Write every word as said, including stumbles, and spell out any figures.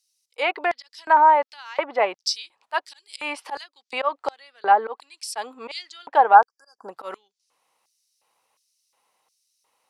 एक बेर जखन अहाँ एतय आबि जाइत छी तखन एहि स्थलक उपयोग करयवला लोकनिक संग मेलजोल करबाक प्रयत्न करू।